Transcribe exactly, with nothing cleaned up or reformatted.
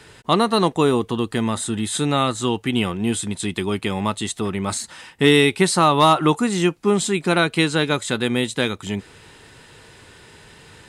あなたの声を届けますリスナーズオピニオン、ニュースについてご意見をお待ちしております。えー、今朝はろくじじゅっぷん過ぎから経済学者で明治大学准